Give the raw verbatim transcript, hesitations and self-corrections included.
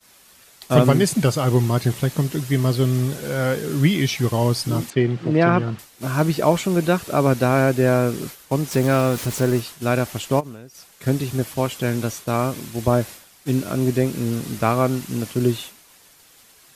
Von ähm, wann ist denn das Album, Martin? Vielleicht kommt irgendwie mal so ein äh, Reissue raus nach zehn, fünfzehn ja, Jahren. Ja, habe ich auch schon gedacht, aber da der Frontsänger tatsächlich leider verstorben ist, könnte ich mir vorstellen, dass da, wobei in Angedenken daran natürlich